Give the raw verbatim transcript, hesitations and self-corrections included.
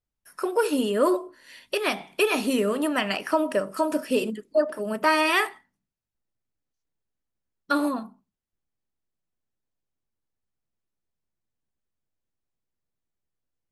Không có hiểu, ý là ý là hiểu nhưng mà lại không kiểu không thực hiện được theo của người ta á. Ờ.